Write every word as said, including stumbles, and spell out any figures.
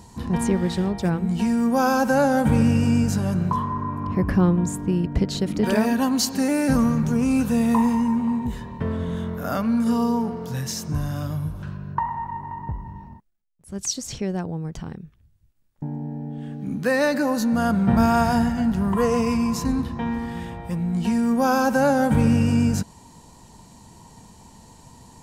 That's the original drum. You are the reason. Here comes the pitch shifted drum. I'm still breathing. I'm hopeless now. So let's just hear that one more time. There goes my mind racing, and you are the reason.